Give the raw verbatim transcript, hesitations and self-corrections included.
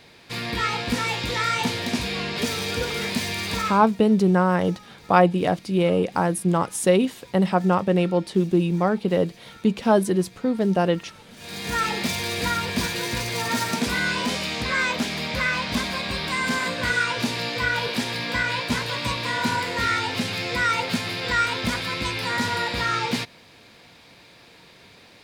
have been denied by the F D A as not safe and have not been able to be marketed because it is proven that it